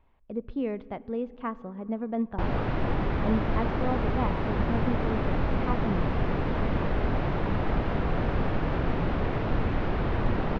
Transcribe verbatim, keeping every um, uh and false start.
It appeared that Blaise Castle had never been thought of, and as for all the rest, there was no conclusion. Happening.